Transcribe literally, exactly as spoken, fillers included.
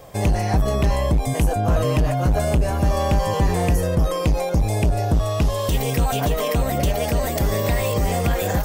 En la aftermath, ese party le corto el viaje. Keep it going, keep it going, keep it going through the night. With your body up